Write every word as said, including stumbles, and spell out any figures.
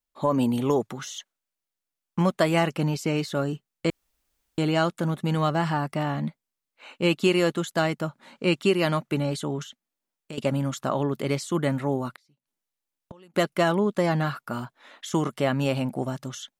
homini lupus. Mutta järkeni seisoi, eli auttanut minua vähääkään. Ei kirjoitustaito, ei kirjanoppineisuus, eikä minusta ollut edes suden ruuaksi. Olin pelkkää luuta ja nahkaa, surkea miehen kuvatus.